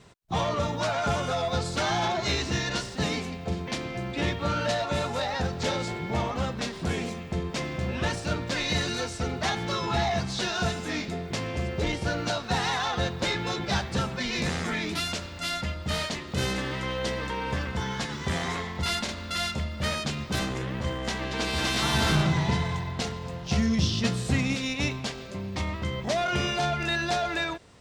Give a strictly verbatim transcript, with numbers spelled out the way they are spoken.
All the world over so easy to see. People everywhere just wanna be free. Listen, please, listen, that's the way it should be. Peace in the valley, people got to be free. You should see what a lovely, lovely